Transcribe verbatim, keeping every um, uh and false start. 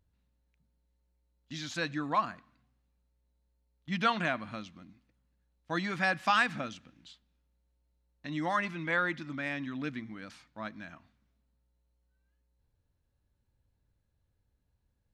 Jesus said, you're right. You don't have a husband, for you have had five husbands, and you aren't even married to the man you're living with right now.